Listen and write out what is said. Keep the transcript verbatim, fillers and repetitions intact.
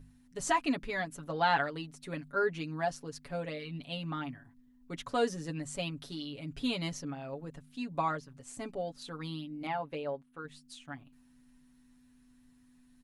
The second appearance of the latter leads to an urging restless coda in A minor, which closes in the same key and pianissimo with a few bars of the simple, serene, now veiled first strain.